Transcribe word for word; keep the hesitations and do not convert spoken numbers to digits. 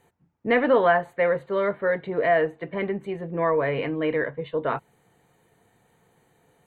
Nevertheless, they were still referred to as "dependencies of Norway" in later official documents.